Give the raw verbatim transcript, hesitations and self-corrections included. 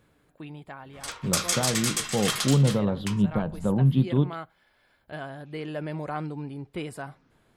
L'assadi fou una de les unitats de longitud del memoràndum d'intesa.